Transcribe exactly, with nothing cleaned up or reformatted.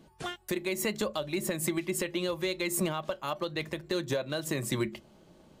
फिर गाइस जो अगली सेंसिटिविटी सेटिंग है वो है गाइस यहाँ पर आप लोग देख सकते हो जर्नल सेंसिटिविटी।